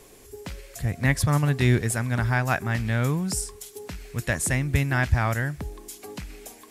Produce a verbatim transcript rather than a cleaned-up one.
Okay, next what I'm going to do is I'm going to highlight my nose with that same Ben Nye powder.